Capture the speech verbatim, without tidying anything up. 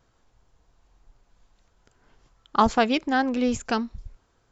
алфавит на английском